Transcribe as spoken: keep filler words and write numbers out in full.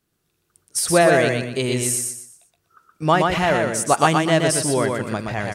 swearing is... My parents, like, I never swore in front of my parents.